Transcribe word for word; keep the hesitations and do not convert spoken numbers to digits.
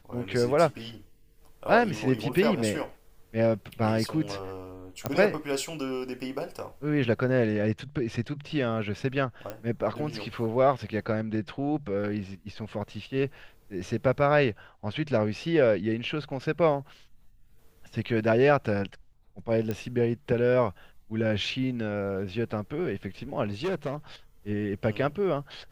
Ouais, Donc mais euh, c'est des petits voilà. pays. Alors, Ouais, mais ils c'est vont, des ils vont petits le faire, pays, bien mais, sûr. mais euh, Mais bah ils sont. écoute, euh, Tu connais la après, population de- des pays baltes? oui, oui, je la connais, elle est, elle est toute, pe- c'est tout petit, hein, je sais bien. Ouais, Mais par deux contre, ce millions. qu'il faut voir, c'est qu'il y a quand même des troupes, euh, ils, ils sont fortifiés, c'est c'est pas pareil. Ensuite, la Russie, euh, il y a une chose qu'on sait pas, hein, c'est que derrière, t'as- on parlait de la Sibérie tout à l'heure, où la Chine euh, ziote un peu, et effectivement, elle ziote, hein, et, et pas qu'un Mhm. peu, hein.